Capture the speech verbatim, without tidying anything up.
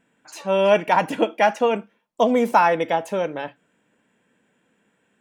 เชิญการเชิญการเชิญต้องมีทรายในการเชิญไหม